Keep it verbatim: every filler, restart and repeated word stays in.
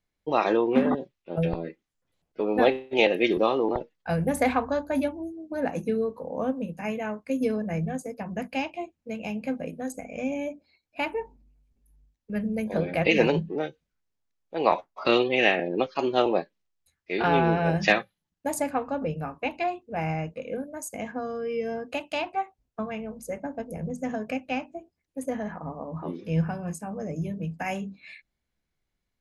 bài luôn á. Trời Ừ. trời, tôi Nó, mới nghe là cái vụ đó luôn á. ừ, nó sẽ không có có giống với lại dưa của miền Tây đâu, cái dưa này nó sẽ trồng đất cát ấy, nên ăn cái vị nó sẽ khác lắm, mình nên thử À, cảm ý là nó nhận. nó nó ngọt hơn hay là nó thanh hơn, và kiểu Ờ, như là sao? nó sẽ không có bị ngọt gắt ấy, và kiểu nó sẽ hơi ờ, cát cát á, ông ăn ông sẽ có cảm nhận nó sẽ hơi cát cát ấy, nó sẽ hơi hậu hậu Ừ. nhiều hơn là so với lại dưa miền Tây.